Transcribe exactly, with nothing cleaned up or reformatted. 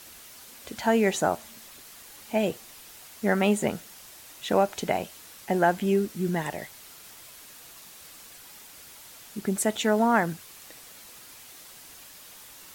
To tell yourself, hey, you're amazing. Show up today. I love you. You matter. You can set your alarm.